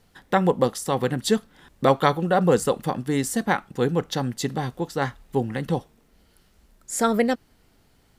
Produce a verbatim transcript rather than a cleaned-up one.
tăng một bậc so với năm trước. Báo cáo cũng đã mở rộng phạm vi xếp hạng với một trăm chín mươi ba quốc gia, vùng lãnh thổ. So với năm